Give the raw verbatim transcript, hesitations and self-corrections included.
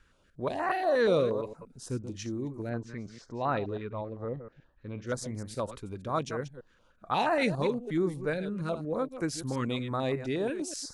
"Well," said the Jew, glancing slyly at Oliver and addressing himself to the Dodger, "I hope you've been at work this morning, my dears."